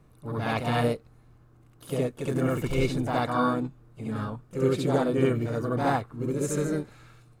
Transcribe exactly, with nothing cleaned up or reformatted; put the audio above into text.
We're back at it. Get get the notifications back on. You know, do what you gotta do because we're back. This isn't